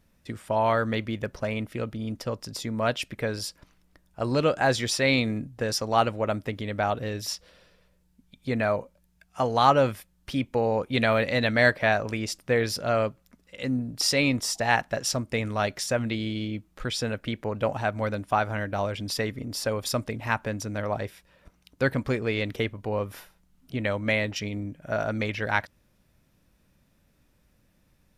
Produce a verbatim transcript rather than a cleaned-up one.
too far, maybe the playing field being tilted too much, because a little, as you're saying this, a lot of what I'm thinking about is, you know, a lot of people, you know, in, in America at least, there's a insane stat that something like seventy percent of people don't have more than five hundred dollars in savings. So if something happens in their life, they're completely incapable of, you know, managing a major act.